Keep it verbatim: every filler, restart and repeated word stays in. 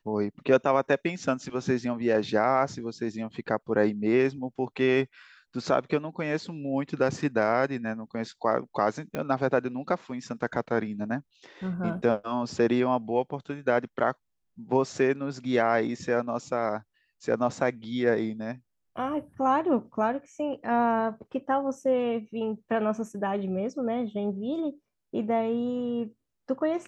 Foi, porque eu estava até pensando se vocês iam viajar, se vocês iam ficar por aí mesmo, porque tu sabe que eu não conheço muito da cidade, né? Não conheço qua- quase, eu, na verdade, eu nunca fui em Santa Catarina, né? Aham. Então, seria uma boa oportunidade para você nos guiar aí, ser a nossa, ser a nossa guia aí, né? Ah, claro, claro que sim. Ah, que tal você vir para nossa cidade mesmo, né, Joinville? E daí tu conhece